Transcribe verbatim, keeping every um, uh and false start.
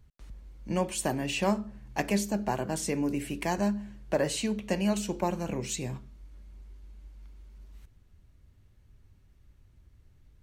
No obstant això, aquesta part va ser modificada per així obtenir el suport de Rússia.